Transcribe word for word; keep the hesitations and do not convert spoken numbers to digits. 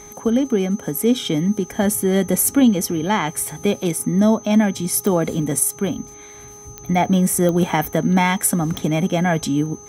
equilibrium position because uh, the spring is relaxed. There is no energy stored in the spring. And that means uh, we have the maximum kinetic energy